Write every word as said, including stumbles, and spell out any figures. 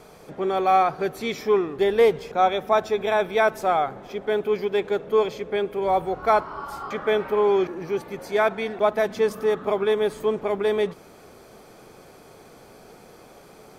Până la hățișul de legi care face grea viața și pentru judecători, și pentru avocat, și pentru justițiabili, toate aceste probleme sunt probleme